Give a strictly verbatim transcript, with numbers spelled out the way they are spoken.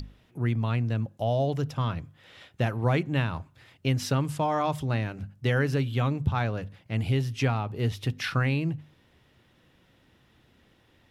Remind them all the time that right now, in some far-off land, there is a young pilot, and his job is to train